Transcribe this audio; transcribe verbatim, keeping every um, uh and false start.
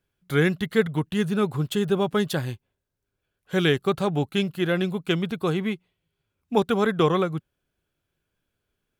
train ticket ଗୋଟିଏ ଦିନ ଘୁଞ୍ଚେଇ ଦେବା ପାଇଁ ଚାହେଁ, ହେଲେ ଏକଥା ବୁକିଂ କିରାଣୀଙ୍କୁ କେମିତି କହିବି, ମୋତେ ଭାରି ଡର ଲାଗୁ...